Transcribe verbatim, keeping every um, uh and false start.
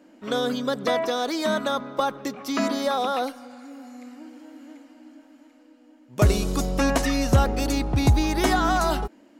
ਨਾ ਹੀ ਮੱਝਾਂ ਚਾਰੀਆਂ ਨਾ ਪੱਟ ਚੀਰਿਆ ਬੜੀ ਕੁੱਤੀ ਚੀਜ਼ ਆ ਗਰੀਬੀ ਵੀਰਿਆ